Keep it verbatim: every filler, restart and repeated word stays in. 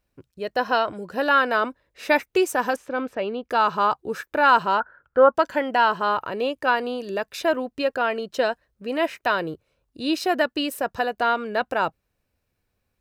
यतः मुघलानां षष्टिसहस्रं सैनिकाः, उष्ट्राः, तोपखण्डाः, अनेकानि लक्षरूप्यकाणि च विनष्टानि, ईषदपि सफलतां न प्राप्।